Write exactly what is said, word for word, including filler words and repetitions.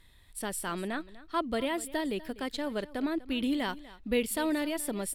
चा सामना हा बऱ्याचदा लेखकाच्या वर्तमान पिढीला भेडसावणाऱ्या समस्या